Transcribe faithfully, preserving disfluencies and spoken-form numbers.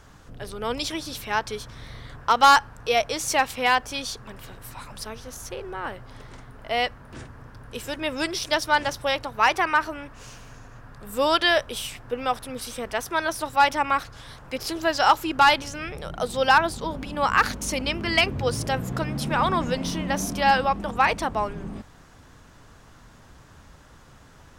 Also noch nicht richtig fertig. Aber er ist ja fertig. Mann, warum sage ich das zehnmal? Äh, ich würde mir wünschen, dass man das Projekt noch weitermachen würde. Ich bin mir auch ziemlich sicher, dass man das noch weitermacht. Beziehungsweise auch wie bei diesem Solaris Urbino achtzehn, dem Gelenkbus. Da könnte ich mir auch noch wünschen, dass die da überhaupt noch weiterbauen.